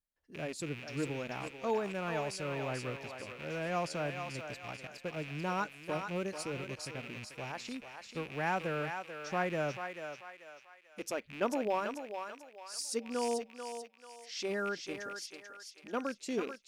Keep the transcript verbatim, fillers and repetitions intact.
I sort of dribble it out. Oh, and then I also, I wrote this book. I also had to make this podcast. But like not front load it so that it looks like I'm being flashy, but rather try to, it's like number one, signal shared interest. Number two,